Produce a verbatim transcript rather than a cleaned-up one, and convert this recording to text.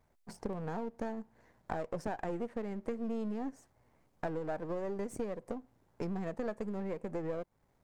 astronauta, hay, o sea, hay diferentes líneas a lo largo del desierto. Imagínate la tecnología que debió haber